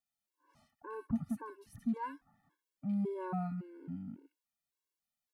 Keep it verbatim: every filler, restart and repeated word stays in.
euh, pour cette industrie-là. Et, euh,